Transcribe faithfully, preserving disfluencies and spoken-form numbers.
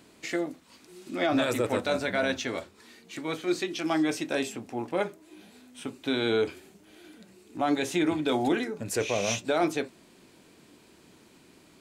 Și eu nu i-am dat importanța care are ceva. Și vă spun sincer, m-am găsit aici sub pulpă, sub... L-am găsit rupt de uliu. Înțepat, da? Da, înțepat.